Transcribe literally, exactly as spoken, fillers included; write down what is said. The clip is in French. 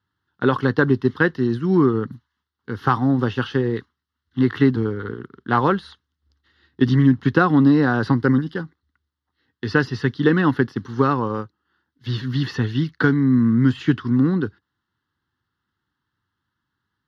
Alors que la table était prête et Zou, euh, Pharan va chercher les clés de la Rolls. Et dix minutes plus tard, on est à Santa Monica. Et ça, c'est ça qu'il aimait, en fait, c'est pouvoir euh, vivre, vivre sa vie comme monsieur tout le monde.